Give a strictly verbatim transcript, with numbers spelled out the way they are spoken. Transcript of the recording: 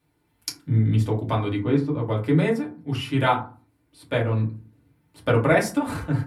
Mi sto occupando di questo da qualche mese, uscirà, spero, spero presto.